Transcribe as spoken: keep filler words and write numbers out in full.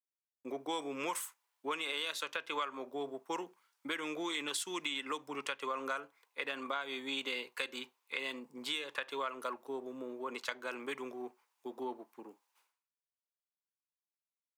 ngu goobu murf woni e yeeso tatiwal mo goobu puru mbeɗu ngu ina suuɗi lobbudu tatiwal ngal eɗen mbawi wiide kadi eɗen jiya tatiwal ngal goobu mum woni caggal mbeɗu ngu ngu goobu puru